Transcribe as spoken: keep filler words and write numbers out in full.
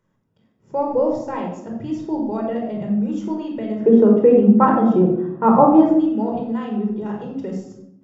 For both sides, a peaceful border and a mutually beneficial trading partnership are obviously more in line with their interests.